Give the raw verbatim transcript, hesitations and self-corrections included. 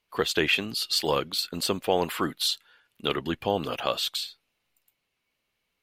crustaceans, slugs, and some fallen fruits, notably palm nut husks.